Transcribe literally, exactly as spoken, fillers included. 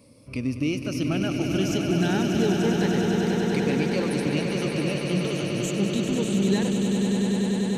que desde esta semana ofrece una amplia oferta que permite a los estudiantes obtener juntos un título similar